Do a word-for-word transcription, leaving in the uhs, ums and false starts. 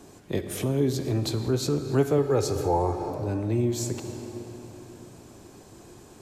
It flows into River Reservoir, then leaves the